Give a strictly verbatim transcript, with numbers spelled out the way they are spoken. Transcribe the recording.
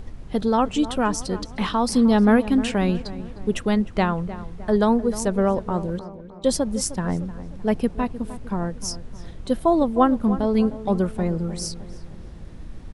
had largely trusted a house in the American trade, which went down, along with several others, just at this time, like a pack of cards, the fall of one compelling other failures.